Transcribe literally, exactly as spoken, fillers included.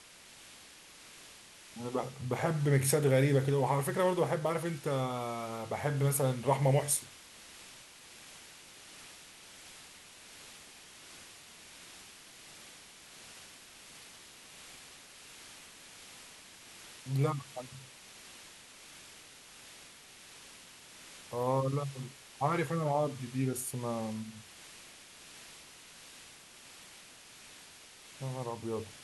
انا ب- بحب ميكسات غريبه كده، وعلى فكره برضو بحب، عارف انت، بحب مثلا رحمه محسن. لا. اه لا، عارف انا العرض دي بس ما. يا نهار ابيض.